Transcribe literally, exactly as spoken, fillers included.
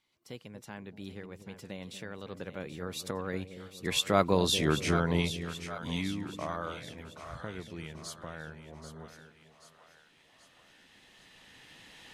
taking the time to be here with me today and share a little bit about your story, your struggles, your journey. You are an incredibly inspiring woman with